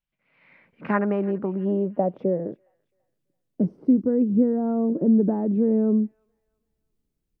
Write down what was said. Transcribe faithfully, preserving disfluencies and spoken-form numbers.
It kind of made me believe that you're a superhero in the bedroom.